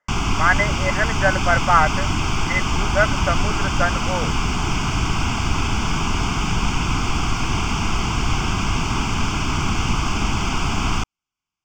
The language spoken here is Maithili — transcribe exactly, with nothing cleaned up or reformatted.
माने एहन जलप्रपात जे दूधक समुद्र सन हो।